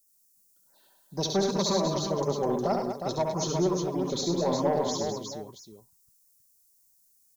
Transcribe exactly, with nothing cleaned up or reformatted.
Després de passar unes proves de qualitat, es va procedir a la publicació de la nova versió.